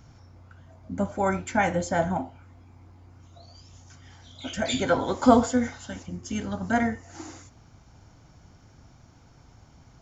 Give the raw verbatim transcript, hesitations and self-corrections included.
before you try this at home. I'll try to get a little closer so you can see it a little better.